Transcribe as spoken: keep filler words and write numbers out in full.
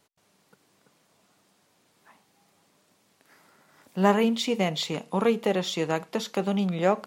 La reincidència o reiteració d'actes que donin lloc